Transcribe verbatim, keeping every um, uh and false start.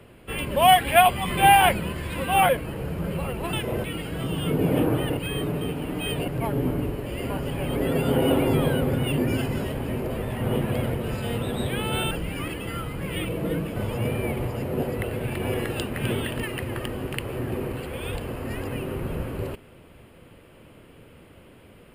Mark, help him back! Mark!